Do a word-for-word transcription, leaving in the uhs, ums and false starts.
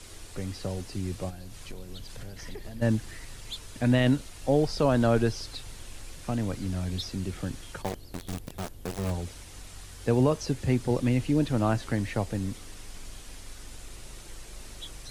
being sold to you by a joyless person. And then, and then also I noticed, funny what you notice in different cultures of the world. There were lots of people. I mean, if you went to an ice cream shop in